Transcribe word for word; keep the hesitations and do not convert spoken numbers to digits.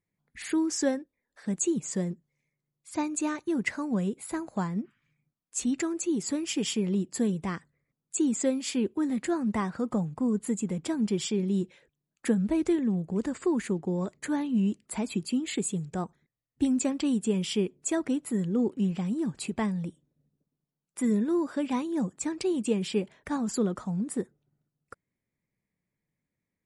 叔孙和季孙，三家又称为三桓。其中季孙氏势力最大。季孙氏为了壮大和巩固自己的政治势力，准备对鲁国的附属国颛臾采取军事行动，并将这件事交给子路与冉有去办理。子路和冉有将这件事告诉了孔子。